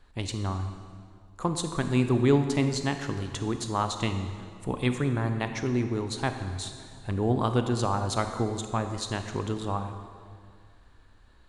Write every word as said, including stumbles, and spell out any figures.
eighty-nine. Consequently, the will tends naturally to its last end, for every man naturally wills happiness, and all other desires are caused by this natural desire.